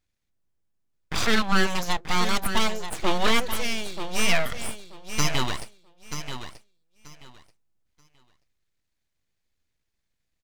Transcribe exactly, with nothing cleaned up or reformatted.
How long has it been? It's been twenty years. Anyway, anyway, anyway.